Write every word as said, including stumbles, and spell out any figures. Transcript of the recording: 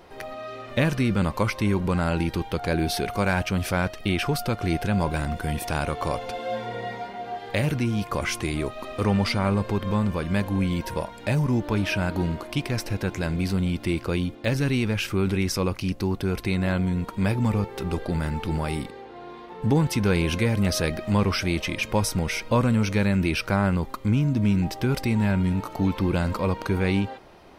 Erdélyben a kastélyokban állítottak először karácsonyfát, és hoztak létre magánkönyvtárakat. Erdélyi kastélyok, romos állapotban vagy megújítva, európaiságunk kikezdhetetlen bizonyítékai, ezer éves földrész alakító történelmünk megmaradt dokumentumai. Boncida és Gernyeszeg, Marosvécs és Paszmos, Aranyosgerend és Kálnok mind-mind történelmünk, kultúránk alapkövei,